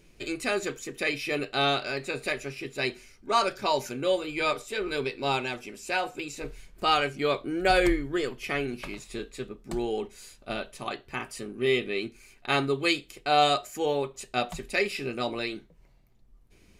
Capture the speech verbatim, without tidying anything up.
In terms of precipitation, uh, in terms of temperature, I should say, rather cold for Northern Europe, still a little bit milder than average in the southeastern part of Europe. No real changes to, to the broad uh, type pattern, really. And the week uh, for uh, precipitation anomaly